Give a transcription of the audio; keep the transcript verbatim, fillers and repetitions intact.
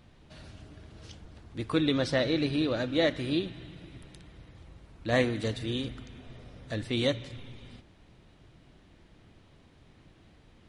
بكل مسائله وأبياته لا يوجد في ألفية